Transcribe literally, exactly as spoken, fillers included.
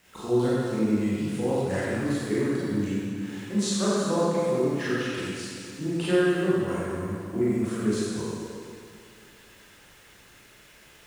Clothes are clean and he falls back on his favorite delusion and struts about before the church gates in the character of a bridegroom waiting for his clothes.